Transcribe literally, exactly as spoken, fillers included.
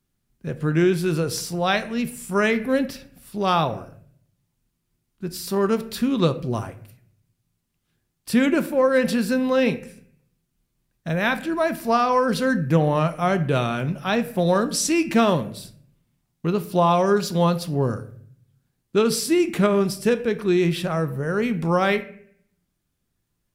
that produces a slightly fragrant flower that's sort of tulip-like, two to four inches in length. And after my flowers are, do- are done, I form seed cones where the flowers once were. Those seed cones typically are very bright